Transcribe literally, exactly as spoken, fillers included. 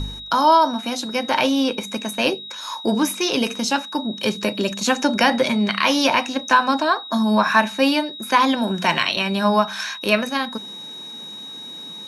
اه ما فيهاش بجد اي افتكاسات. وبصي اللي اكتشفته اللي اكتشفته بجد ان اي اكل بتاع مطعم هو حرفيا سهل ممتنع. يعني هو يعني مثلا